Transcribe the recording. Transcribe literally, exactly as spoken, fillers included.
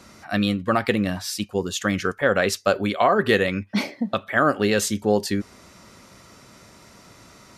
I mean, we're not getting a sequel to Stranger of Paradise, but we are getting apparently a sequel to